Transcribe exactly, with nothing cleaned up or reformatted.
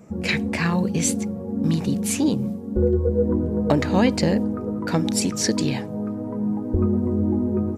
Kakao ist Medizin. Und heute kommt sie zu dir.